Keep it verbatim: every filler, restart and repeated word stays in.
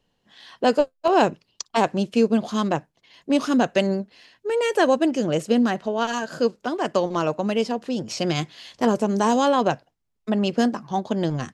แล้วก็แบบแอบมีฟีลเป็นความแบบมีความแบบเป็นไม่แน่ใจว่าเป็นกึ่งเลสเบี้ยนไหมเพราะว่าคือตั้งแต่โตมาเราก็ไม่ได้ชอบผู้หญิงใช่ไหมแต่เราจำได้ว่าเราแบบมันมีเพื่อนต่างห้องคนหนึ่งอะ